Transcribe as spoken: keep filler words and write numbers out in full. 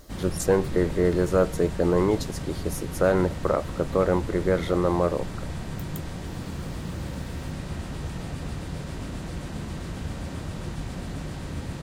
в центре реализации экономических и социальных прав, которым привержена Марокко.